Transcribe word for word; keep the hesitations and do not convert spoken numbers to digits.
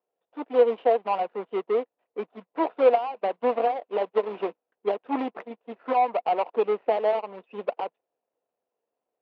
toutes les richesses dans la société et qui, pour cela, bah, devrait la diriger. Il y a tous les prix qui flambent alors que les salaires ne suivent absolument